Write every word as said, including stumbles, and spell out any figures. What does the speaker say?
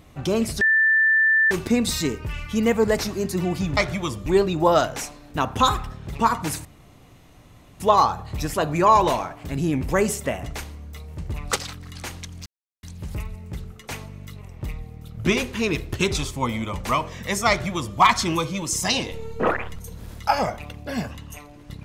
gangster pimp shit. He never let you into who he like he was really was. Now Pac, Pac was flawed, just like we all are, and he embraced that. Big painted pictures for you though, bro. It's like you was watching what he was saying. Alright, damn.